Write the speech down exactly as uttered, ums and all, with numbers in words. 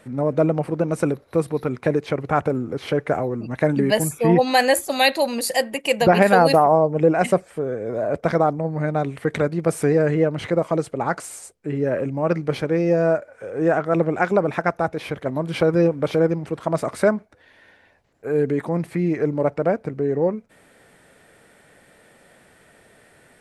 ان هو ده اللي المفروض الناس اللي بتظبط الكالتشر بتاعت ال- الشركه او المكان اللي بيكون بس فيه. هما ناس سمعتهم مش قد كده، ده هنا ده بيخوفوا. اه للاسف آه، اتخذ عنهم هنا الفكره دي، بس هي هي مش كده خالص، بالعكس هي الموارد البشريه هي اغلب الاغلب الحاجه بتاعت الشركه. الموارد البشريه البشريه دي المفروض خمس اقسام. آه، بيكون في المرتبات البيرول،